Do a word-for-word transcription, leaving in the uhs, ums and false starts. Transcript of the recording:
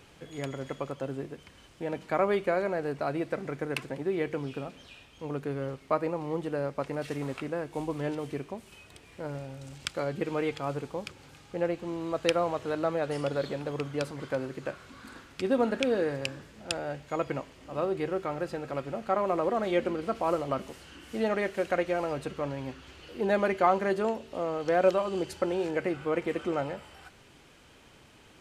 ஏழரை எட்டு பக்கம் தருது. இது எனக்கு கறவைக்காக நான் இது அதிக திறன் இருக்கிறது எடுத்துட்டேன். இது ஏட்டு மில்க்கு தான். உங்களுக்கு பார்த்தீங்கன்னா மூஞ்சில் பார்த்தீங்கன்னா தெரியும், நெத்தியில் கொம்பு மேல் நோக்கி இருக்கும், கீர் மாதிரியே காது இருக்கும். பின்னாடி மற்ற இடம் மற்றது எல்லாமே அதே மாதிரி தான் இருக்குது, எந்த ஒரு வித்தியாசம் இருக்காது இதுக்கிட்ட. இது வந்துட்டு கலப்பினம், அதாவது கிர்ரு காங்கிரஸ் சேர்ந்து கலப்பினம். கறவை நல்லா வரும், ஆனால் ஏட்டு மில்க்கு தான், பால் நல்லாயிருக்கும். இது என்னுடைய க கடைக்காக நாங்கள் வச்சுருக்கோம். வைங்க, இந்த மாதிரி காங்கிரேஜும் வேறு ஏதாவது மிக்ஸ் பண்ணி எங்கிட்ட இப்போ வரைக்கும் எடுக்கலாங்க.